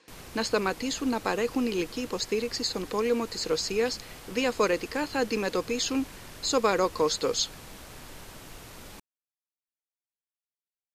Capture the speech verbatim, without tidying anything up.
να σταματήσουν να παρέχουν υλική υποστήριξη στον πόλεμο της Ρωσίας, διαφορετικά θα αντιμετωπίσουν σοβαρό κόστος.